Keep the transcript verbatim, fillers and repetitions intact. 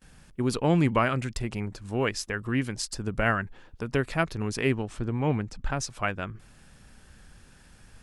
It was only by undertaking to voice their grievance to the Baron that their captain was able for the moment to pacify them.